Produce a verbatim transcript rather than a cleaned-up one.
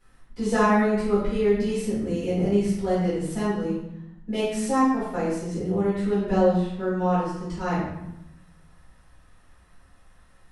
Desiring to appear decently in any splendid assembly makes sacrifices in order to embellish her modest attire.